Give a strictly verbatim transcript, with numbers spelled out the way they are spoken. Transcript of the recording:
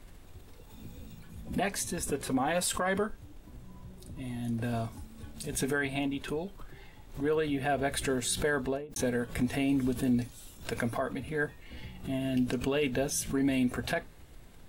Next is the Tamiya Scriber, and uh, it's a very handy tool. Really, you have extra spare blades that are contained within the, the compartment here, and the blade does remain protect,